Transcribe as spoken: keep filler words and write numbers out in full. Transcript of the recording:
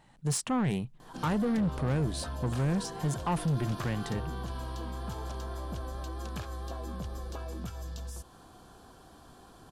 The story, either in prose or verse, has often been printed.